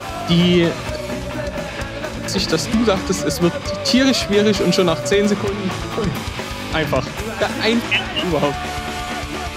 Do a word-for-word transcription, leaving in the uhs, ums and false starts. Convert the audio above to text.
die sich, dass du dachtest, es wird tierisch schwierig und schon nach zehn Sekunden einfach. Da ein überhaupt.